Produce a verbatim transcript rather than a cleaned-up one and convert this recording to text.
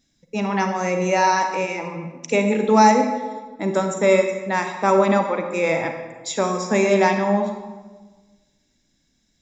tiene una modalidad eh, que es virtual, entonces nada, está bueno porque yo soy de Lanús